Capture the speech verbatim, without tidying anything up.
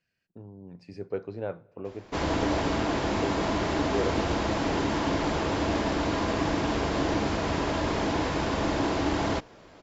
Mm, sí se puede cocinar, por lo que tú dices, desde cinco horas.